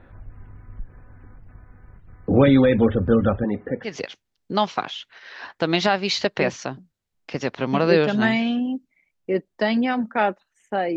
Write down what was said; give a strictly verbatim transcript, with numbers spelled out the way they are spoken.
Were you able to build up any Quer pictures? dizer, não faz. Também já viste a peça. Quer dizer, por amor de Eu Deus, não é? também, eu tenho um bocado de receio